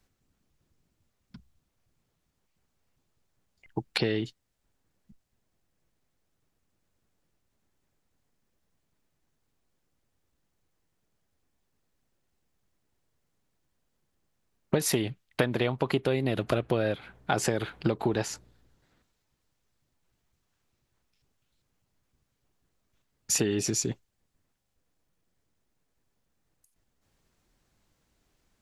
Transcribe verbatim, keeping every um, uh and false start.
Ok, pues sí, tendría un poquito de dinero para poder hacer locuras. Sí, sí, sí.